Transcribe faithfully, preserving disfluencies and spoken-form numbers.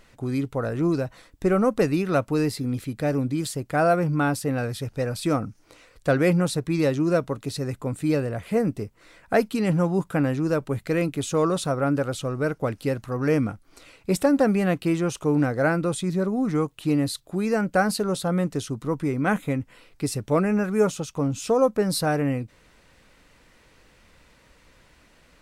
acudir por ayuda, pero no pedirla puede significar hundirse cada vez más en la desesperación. Tal vez no se pide ayuda porque se desconfía de la gente. Hay quienes no buscan ayuda pues creen que solos habrán de resolver cualquier problema. Están también aquellos con una gran dosis de orgullo, quienes cuidan tan celosamente su propia imagen que se ponen nerviosos con solo pensar en el